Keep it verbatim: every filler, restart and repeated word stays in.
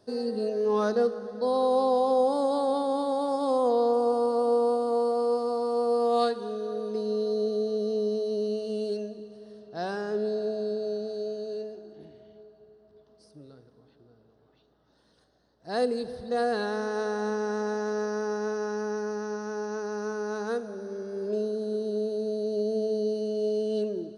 ولا الضالين آمين. بسم الله الرحمن الرحيم. ألف لام ميم.